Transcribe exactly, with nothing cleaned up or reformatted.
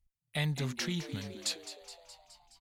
End of treatment.